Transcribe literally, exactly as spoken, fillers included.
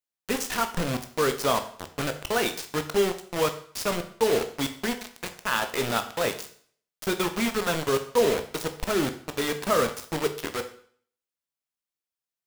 This happens, for example, when a place recalls to us some thought we previously had in that place, so that we remember a thought as opposed to the occurrence for which it was.